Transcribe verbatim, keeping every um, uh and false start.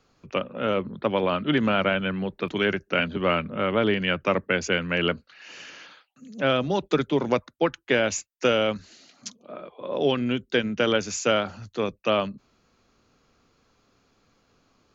tavallaan ylimääräinen, mutta tuli erittäin hyvään väliin ja tarpeeseen meille. Moottoriturvat podcast on nyt tällaisessa tuota,